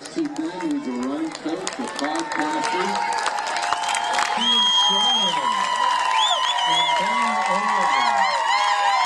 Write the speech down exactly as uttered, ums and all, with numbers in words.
He's the running coach for five passes. He's strong. And then Oregon.